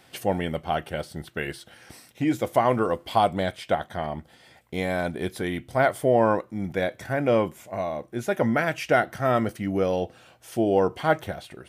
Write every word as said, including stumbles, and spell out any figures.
for me in the podcasting space. He's the founder of Podmatch dot com, and it's a platform that kind of uh, is like a Match dot com, if you will, for podcasters.